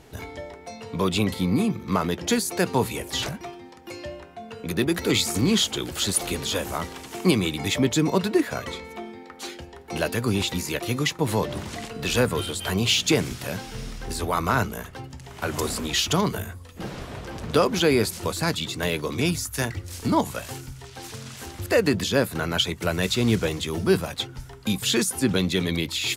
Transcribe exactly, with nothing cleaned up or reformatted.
bo dzięki nim mamy czyste powietrze. Gdyby ktoś zniszczył wszystkie drzewa, nie mielibyśmy czym oddychać. Dlatego jeśli z jakiegoś powodu drzewo zostanie ścięte, złamane albo zniszczone, dobrze jest posadzić na jego miejsce nowe. Wtedy drzew na naszej planecie nie będzie ubywać i wszyscy będziemy mieć